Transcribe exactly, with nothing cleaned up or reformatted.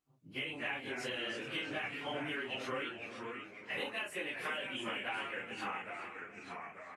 getting back into, getting back home here in Detroit, I think that's going to kind of be my backer at the top.